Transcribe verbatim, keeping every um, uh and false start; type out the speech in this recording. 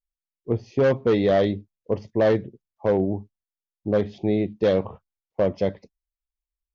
Wthio beiau wrth blaid How, noethni dewch, Project